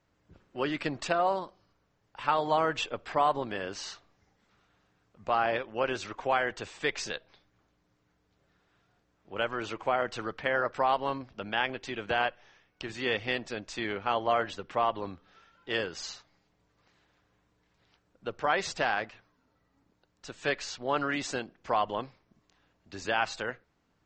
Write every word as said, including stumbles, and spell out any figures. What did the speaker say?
Well, you can tell how large a problem is by what is required to fix it. Whatever is required to repair a problem, the magnitude of that gives you a hint into how large the problem is. The price tag to fix one recent problem, disaster,